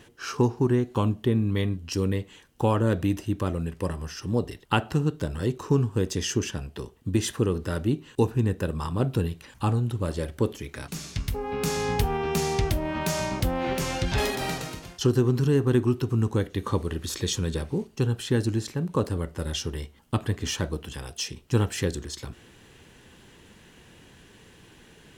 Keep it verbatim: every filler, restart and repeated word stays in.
শহুরে কন্টেনমেন্ট জোনে কড়া বিধি পালনের পরামর্শ মোদির। আত্মহত্যা নয়, খুন হয়েছে সুশান্ত, বিস্ফোরক দাবি অভিনেতার মামার। দৈনিক আনন্দবাজার পত্রিকা। শ্রোতা বন্ধুরা, এবারে গুরুত্বপূর্ণ কয়েকটি খবরের বিশ্লেষণে যাব। জনাব সিরাজুল ইসলাম কথাবার্তার আসরে আপনাকে স্বাগত জানাচ্ছি। জনাব সিরাজুল ইসলাম।